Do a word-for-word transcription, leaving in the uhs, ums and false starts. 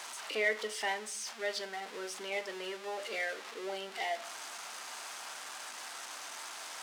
Air Defense Regiment was near the Naval Air Wing at